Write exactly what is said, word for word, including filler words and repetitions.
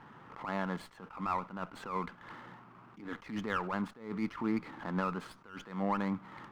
plan is to come out with an episode either Tuesday or Wednesday of each week. I know this Thursday morning